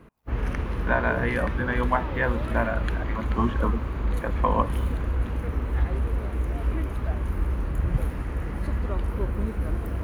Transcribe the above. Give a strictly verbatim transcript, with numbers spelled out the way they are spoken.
لا لا، هي قضينا يوم واحد فيها بس، لا لا يعني ما تسويش أبدا، كانت حوار. شكرا.